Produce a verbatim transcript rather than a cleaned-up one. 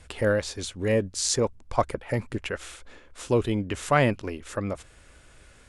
Karis's red silk pocket handkerchief floating defiantly from the